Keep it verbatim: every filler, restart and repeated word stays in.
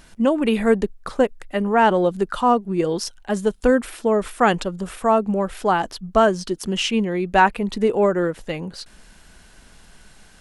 Nobody heard the click and rattle of the cogwheels as the third-floor front of the Frogmore Flats buzzed its machinery back into the order of things.